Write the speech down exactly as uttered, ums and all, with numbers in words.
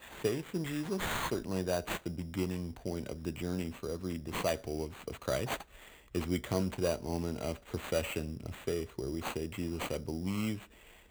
faith in Jesus. Certainly that's the beginning point of the journey for every disciple of, of Christ, is we come to that moment of profession of faith where we say, Jesus, I believe